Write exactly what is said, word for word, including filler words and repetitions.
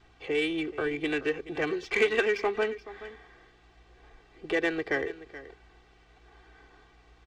Okay, are you gonna de demonstrate it or something? Get in the cart.